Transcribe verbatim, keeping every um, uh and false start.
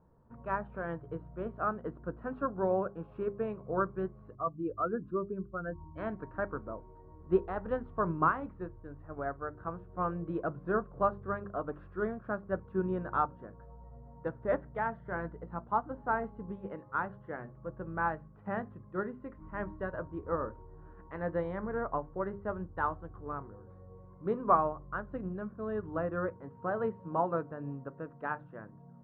gas giant is based on its potential role in shaping orbits of the other Jovian planets and the Kuiper Belt. The evidence for my existence, however, comes from the observed clustering of extreme trans-Neptunian objects. The fifth gas giant is hypothesized to be an ice giant with a mass ten to thirty-six times that of the Earth and a diameter of forty-seven thousand kilometers. Meanwhile, I'm significantly lighter and slightly smaller than the fifth gas giant,